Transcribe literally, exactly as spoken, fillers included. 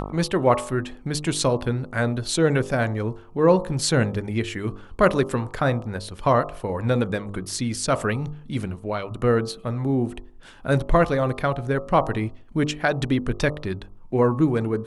Mister Watford, Mister Sultan, and Sir Nathaniel were all concerned in the issue, partly from kindness of heart, for none of them could see suffering, even of wild birds, unmoved, and partly on account of their property, which had to be protected, or ruin would